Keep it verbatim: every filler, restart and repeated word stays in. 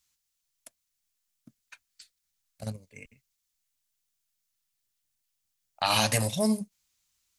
なので、ああ、でも本